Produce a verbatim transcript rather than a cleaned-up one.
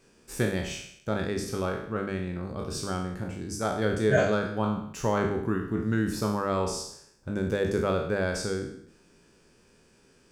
Finnish than it is to like Romanian or other surrounding countries. Is that the idea yeah. that like one tribe or group would move somewhere else and then they'd develop there? So